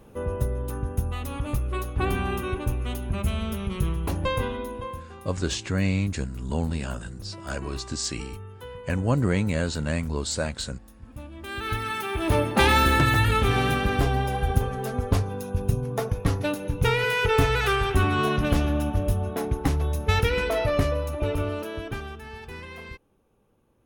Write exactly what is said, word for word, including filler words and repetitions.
Of the strange and lonely islands I was to see, and wondering as an Anglo-Saxon,